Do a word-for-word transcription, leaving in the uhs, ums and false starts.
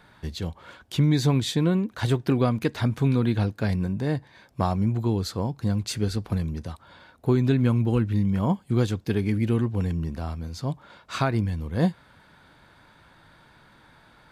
되죠. 김미성 씨는 가족들과 함께 단풍놀이 갈까 했는데 마음이 무거워서 그냥 집에서 보냅니다. 고인들 명복을 빌며 유가족들에게 위로를 보냅니다 하면서 하림의 노래